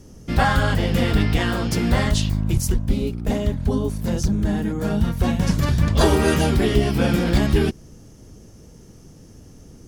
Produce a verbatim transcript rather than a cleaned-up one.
Riding in a gown to match, it's the big bad wolf as a matter of fact. Over the river and through